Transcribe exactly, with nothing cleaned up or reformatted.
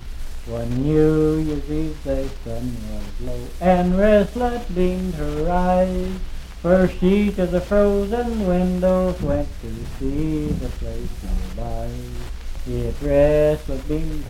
One New Year's Eve the sun was low, and Reslet leaned her eyes. First she to the frozen windows went to see the place nearby. Yet Reslet beamed